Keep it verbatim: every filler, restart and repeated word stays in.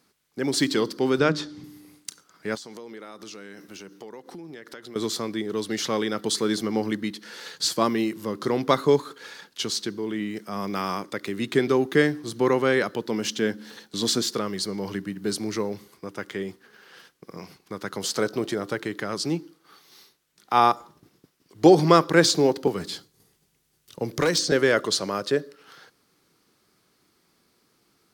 Nemusíte odpovedať. Ja som veľmi rád, že, že po roku, nejak tak sme zo Sandy rozmýšľali, naposledy sme mohli byť s vami v Krompachoch, čo ste boli na takej víkendovke zborovej a potom ešte so sestrami sme mohli byť bez mužov na, takej, na takom stretnutí, na takej kázni. A Boh má presnú odpoveď. On presne vie, ako sa máte.